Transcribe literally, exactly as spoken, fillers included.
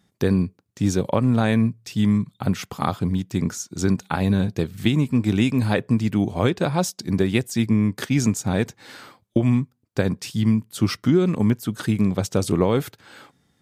Denn diese Online-Team-Ansprache-Meetings sind eine der wenigen Gelegenheiten, die du heute hast in der jetzigen Krisenzeit, um dein Team zu spüren, um mitzukriegen, was da so läuft.